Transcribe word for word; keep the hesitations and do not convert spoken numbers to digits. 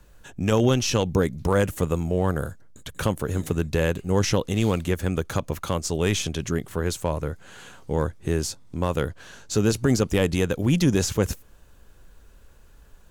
No one shall break bread for the mourner to comfort him for the dead, nor shall anyone give him the cup of consolation to drink for his father or his mother. So this brings up the idea that we do this with